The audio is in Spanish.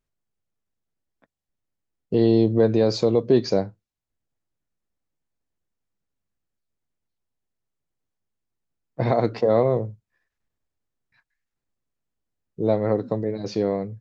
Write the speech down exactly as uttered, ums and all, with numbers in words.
Y vendían solo pizza. Ah, ok, oh, la mejor combinación.